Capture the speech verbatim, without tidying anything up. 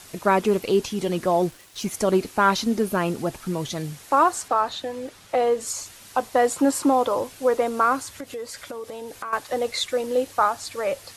A graduate of A T Donegal, she studied fashion design with promotion. Fast fashion is a business model where they mass produce clothing at an extremely fast rate.